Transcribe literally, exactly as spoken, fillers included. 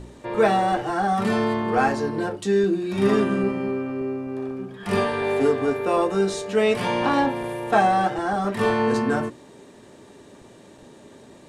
Ground, rising up to you, filled with all the strength I've found. There's nothing